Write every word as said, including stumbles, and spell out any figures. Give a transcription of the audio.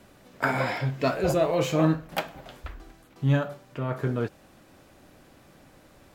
Ah, da ist er auch schon. Hier, da könnt ihr euch